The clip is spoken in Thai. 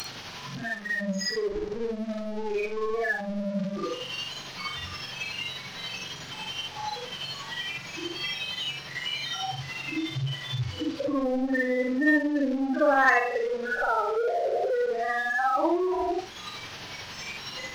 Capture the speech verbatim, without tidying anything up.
กลายเป็นเขาแล้ว